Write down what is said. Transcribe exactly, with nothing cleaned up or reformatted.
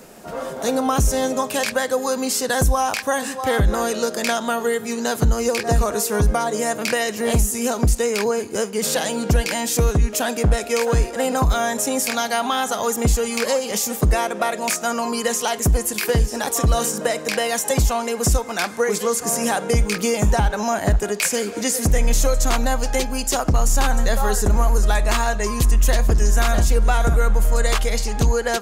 Thinking my sins gon' catch back up with me, shit, that's why I pray. Paranoid looking out my rear view, never know your day. Caught his first body, having bad dreams. See, help me stay awake. You ever get shot and you drink and sure you tryna get back your way. It ain't no iron teens, when I got mines, I always make sure you ate. If you forgot about it, gon' stun on me, that's like a spit to the face. And I took losses back to back, I stay strong, they was hoping I break. Wish Los could see how big we getting, died a month after the tape. We just was thinking short term, never think we talk about signing. That first of the month was like a holiday, used to trap for design. She a bottle girl before that cash, she do whatever.